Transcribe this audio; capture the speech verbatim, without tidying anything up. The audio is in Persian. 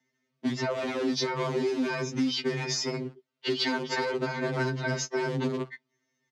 میتوانم به جوانی نزدیک برسیم که کمتر بهره مند هستند و